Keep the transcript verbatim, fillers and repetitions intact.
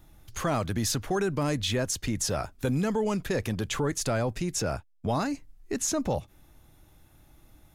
Proud to be supported by Jets Pizza, the number one pick in Detroit-style pizza. Why? It's simple.